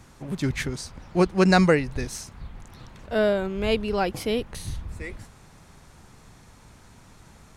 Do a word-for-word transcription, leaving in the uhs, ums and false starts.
would you choose? What what number is this? Uh, maybe like six. Six?